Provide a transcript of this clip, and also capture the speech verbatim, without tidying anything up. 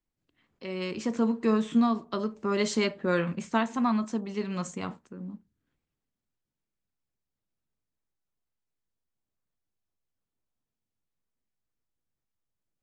Ee, işte tavuk göğsünü al- alıp böyle şey yapıyorum. İstersen anlatabilirim nasıl yaptığımı.